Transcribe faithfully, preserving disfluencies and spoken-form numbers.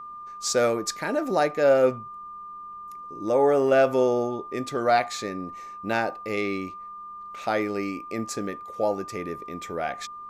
So it's kind of like a lower level interaction, not a highly intimate qualitative interaction.